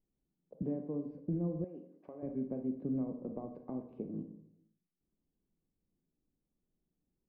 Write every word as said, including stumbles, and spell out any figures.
There was no way for everybody to know about alchemy.